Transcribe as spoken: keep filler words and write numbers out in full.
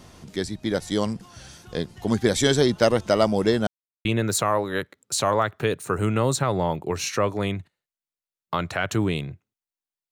que es inspiración, eh, como inspiración de esa guitarra está La Morena. Being in the Sarlacc, Sarlacc pit for who knows how long, or struggling on Tatooine.